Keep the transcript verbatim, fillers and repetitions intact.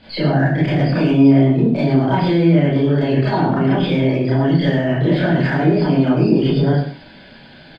sur euh, peut-être l'aspect gagnabilité. Et on va pas gérer euh, des nouveaux agriculteurs en leur promettant qu'ils auront juste euh, le choix de travailler sans gagner leur vie et effectivement